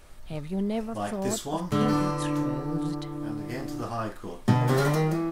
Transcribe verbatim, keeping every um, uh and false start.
Have you never like thought this one? And again to the high chord.